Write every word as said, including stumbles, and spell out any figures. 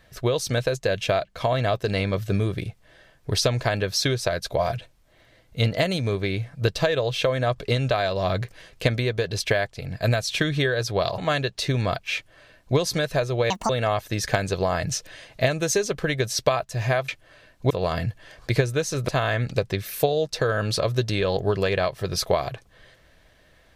with Will Smith as Deadshot calling out the name of the movie. We're some kind of Suicide Squad. In any movie, the title showing up in dialogue can be a bit distracting, and that's true here as well. Don't mind it too much. Will Smith has a way of pulling off these kinds of lines, and this is a pretty good spot to have with the line, because this is the time that the full terms of the deal were laid out for the squad.